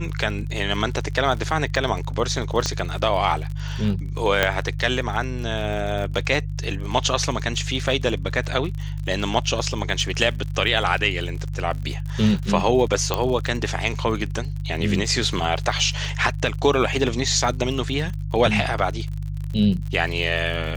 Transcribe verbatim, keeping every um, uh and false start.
كان يعني لما انت تتكلم عن الدفاع هنتكلم عن كوبارسي، ان كوبارسي كان اداؤه اعلى. مم. وهتتكلم عن آه، باكات، الماتش اصلا ما كانش فيه فايده للباكات قوي، لان الماتش اصلا ما كانش بيتلعب بالطريقه العاديه اللي انت بتلعب بيها. مم. مم. فهو بس هو كان دفاعيا قوي جدا، يعني مم. فينيسيوس ما ارتاحش، حتى الكره الوحيده اللي فينيسيوس عدى منه فيها هو مم. لحقها بعديها. مم. يعني آه،